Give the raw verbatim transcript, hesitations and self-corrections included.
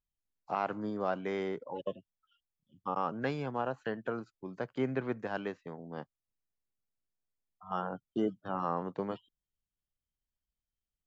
Army वाले। और हाँ नहीं, हमारा सेंट्रल स्कूल था, केंद्र विद्यालय से हूँ मैं। हाँ के हाँ तो मैं